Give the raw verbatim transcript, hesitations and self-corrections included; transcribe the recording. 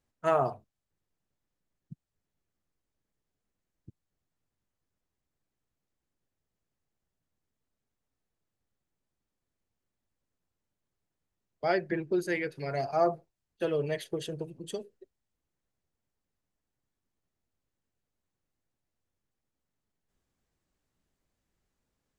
हाँ भाई बिल्कुल सही है तुम्हारा। अब चलो नेक्स्ट क्वेश्चन तुम पूछो।